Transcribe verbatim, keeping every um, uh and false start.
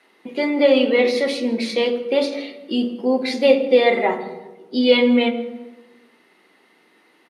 S'alimenten de diversos insectes i cucs de terra i en menor mesura de peixos.